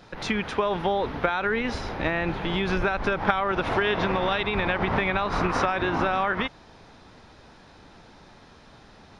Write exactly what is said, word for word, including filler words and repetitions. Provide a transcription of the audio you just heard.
Two twelve volt batteries, and he uses that to power the fridge and the lighting and everything else inside his uh, R V.